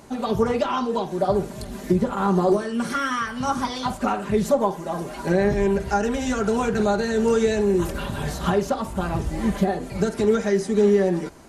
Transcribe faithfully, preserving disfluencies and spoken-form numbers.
baan ku reega aamu baan ku dhaado iga aama wal maxaa noo halay afkaaga hayso baan ku dhaado een arimiyo dhan way dhamaadeen mooyeen hayso afkaaga ku kaan dadkani waxay sugayeen